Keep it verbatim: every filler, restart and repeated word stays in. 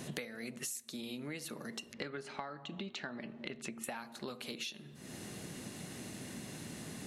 buried the skiing resort, it was hard to determine its exact location.